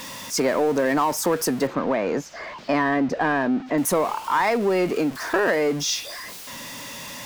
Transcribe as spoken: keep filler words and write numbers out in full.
to get older in all sorts of different ways. And um, and so I would encourage